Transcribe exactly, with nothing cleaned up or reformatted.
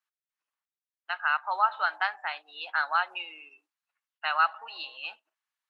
นะคะเพราะว่าส่วนด้านซ้ายนี้อ่านว่านูแปลว่าผู้หญิง